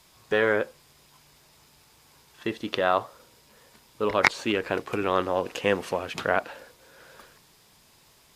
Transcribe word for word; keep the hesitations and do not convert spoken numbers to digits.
Barrett fifty cal. A little hard to see, I kind of put it on all the camouflage crap.